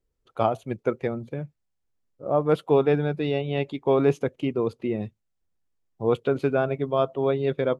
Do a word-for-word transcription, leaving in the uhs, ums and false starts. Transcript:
खास मित्र थे उनसे। अब बस कॉलेज में तो यही है कि कॉलेज तक की दोस्ती है। हॉस्टल से जाने के बाद तो वही है, फिर अब